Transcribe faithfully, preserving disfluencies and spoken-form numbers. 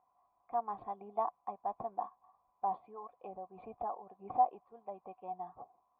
Kama salila aipatzen da, paziur edo bizitza ur gisa itzul daitekeena.